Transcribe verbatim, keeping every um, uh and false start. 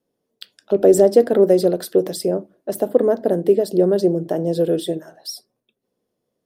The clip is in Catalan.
El paisatge que rodeja l'explotació està format per antigues llomes i muntanyes erosionades.